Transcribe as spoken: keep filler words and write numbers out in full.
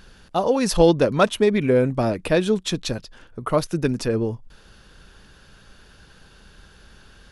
I always hold that much may be learned by a casual chit-chat across the dinner table.